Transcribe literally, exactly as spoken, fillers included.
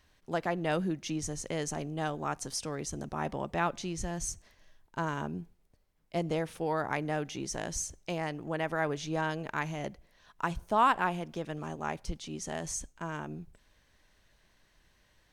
like I know who Jesus is. I know lots of stories in the Bible about Jesus. Um, and therefore I know Jesus. And whenever I was young, I had, I thought I had given my life to Jesus. Um,